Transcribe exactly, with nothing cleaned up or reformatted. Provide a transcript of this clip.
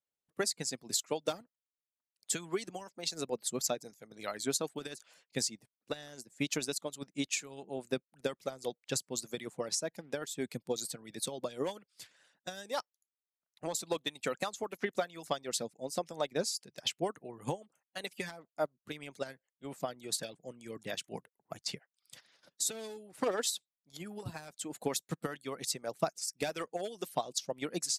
press, you can simply scroll down to read more information about this website and familiarize yourself with it. You can see the plans, the features that comes with each of the, their plans. I'll just pause the video for a second there so you can pause it and read it all by your own. And yeah, once you logged into your account for the free plan, you'll find yourself on something like this, the dashboard or home. And if you have a premium plan, you'll find yourself on your dashboard right here. So first, you will have to, of course, prepare your H T M L files. Gather all the files from your ex